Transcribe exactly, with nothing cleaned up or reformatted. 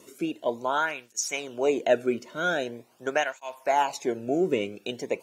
feet align the same way every time, no matter how fast you're moving into the